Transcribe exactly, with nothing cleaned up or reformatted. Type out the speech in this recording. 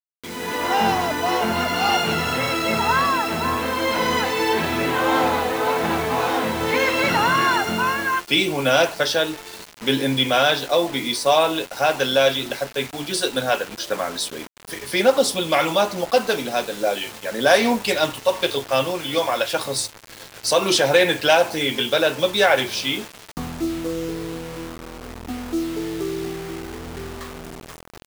في هناك فشل بالاندماج أو بإيصال هذا اللاجئ لحتى يكون جزء من هذا المجتمع السويدي. في نقص بالمعلومات المقدمة لهذا اللاجئ، يعني لا يمكن أن تطبق القانون اليوم على شخص صار له شهرين ثلاثة بالبلد ما بيعرف شيء.